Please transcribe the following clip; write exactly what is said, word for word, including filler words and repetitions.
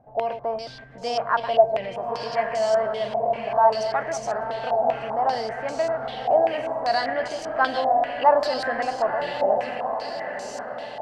Corte de Apelaciones, así que ya han quedado debidamente convocadas las partes para este próximo primero de diciembre, en donde se estarán notificando la resolución de la Corte.